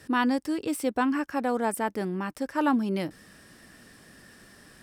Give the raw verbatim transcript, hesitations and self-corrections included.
मानोथो एसेबां हाखादावरा जादों माथो खालामहैनो.